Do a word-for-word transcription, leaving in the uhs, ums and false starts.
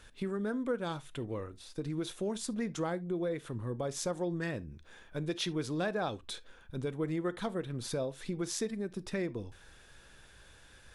He remembered afterwards that he was forcibly dragged away from her by several men, and that she was led out, and that when he recovered himself he was sitting at the table.